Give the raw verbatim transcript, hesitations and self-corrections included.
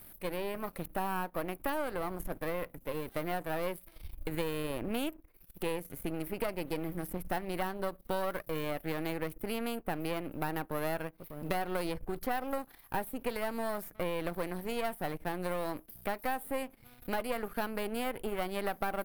creemos que está conectado, lo vamos a traer, eh, tener a través de Meet, que es, significa que quienes nos están mirando por eh, Río Negro Streaming también van a poder verlo y escucharlo. Así que le damos eh, los buenos días a Alejandro Cacase, María Luján Benier y Daniela Parra